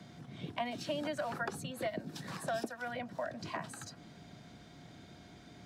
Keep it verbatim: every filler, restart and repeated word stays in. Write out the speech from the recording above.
and it changes over a season, so it's a really important test.